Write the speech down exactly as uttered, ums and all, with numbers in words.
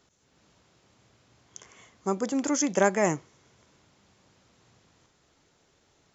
мы будем дружить дорогая